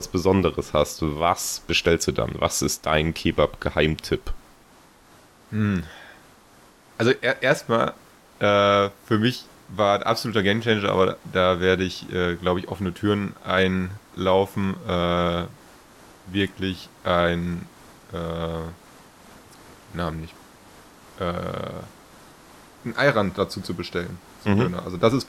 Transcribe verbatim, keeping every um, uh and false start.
Besonderes hast, was bestellst du dann? Was ist dein Kebab-Geheimtipp? Hm. Also er- erstmal, äh, für mich war ein absoluter Gamechanger, aber da, da werde ich, äh, glaube ich, offene Türen einlaufen. Äh, wirklich ein äh, Namen nicht. Äh, ein Eirand dazu zu bestellen. Mhm. Also das ist